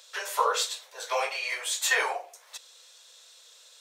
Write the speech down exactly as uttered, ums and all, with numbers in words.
First is going to use two